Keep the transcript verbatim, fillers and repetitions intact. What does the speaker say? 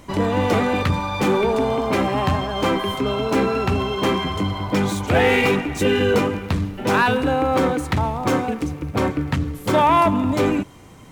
Let your air flow straight to my lover's heart for me.